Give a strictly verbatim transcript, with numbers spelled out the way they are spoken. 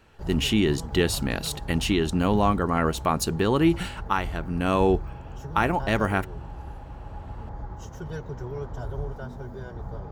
then she is dismissed, and she is no longer my responsibility. I have no, I don't ever have